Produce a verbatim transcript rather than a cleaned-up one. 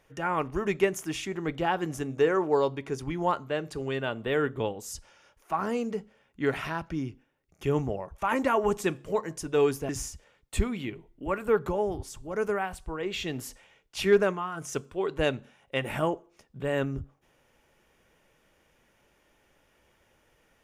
down. Root against the Shooter McGavins in their world because we want them to win on their goals. Find your Happy Gilmore. Find out what's important to those that is to you. What are their goals? What are their aspirations? Cheer them on, support them, and help them